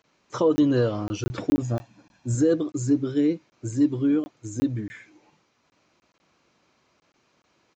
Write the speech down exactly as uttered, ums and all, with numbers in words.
Extraordinaire, hein, je trouve. Hein. Zèbre, zébré, zébrure, zébu.